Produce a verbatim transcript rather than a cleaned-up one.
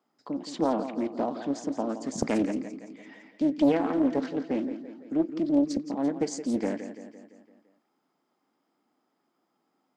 كنت صوالح ما داخل صفات scaling. Die der eindigende bin, roept die municipale bestuurder